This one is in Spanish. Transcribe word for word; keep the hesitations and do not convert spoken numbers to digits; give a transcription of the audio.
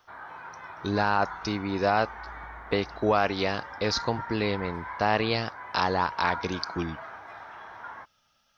La actividad pecuaria es complementaria a la agricultura.